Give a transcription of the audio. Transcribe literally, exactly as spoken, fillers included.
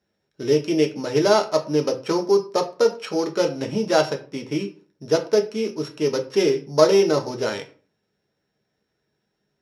लेकिन एक महिला अपने बच्चों को तब तक छोड़कर नहीं जा सकती थी जब तक कि उसके बच्चे बड़े न हो जाएं।